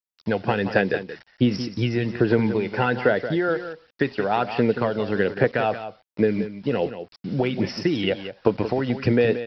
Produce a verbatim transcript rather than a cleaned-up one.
No pun intended. He's he's in presumably a contract year, fits your option. The Cardinals are going to pick up, and then, you know, wait and see. But before you commit